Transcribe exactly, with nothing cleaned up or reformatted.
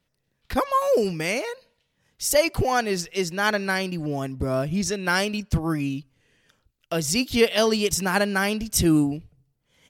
Come on, man. Saquon is, is not a ninety-one, bro. He's a ninety-three. Ezekiel Elliott's not a ninety-two.